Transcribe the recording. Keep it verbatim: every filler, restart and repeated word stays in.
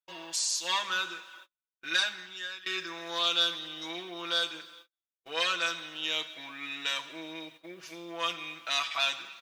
الصمد لم يلد ولم يولد ولم يكن له كفوا أحد.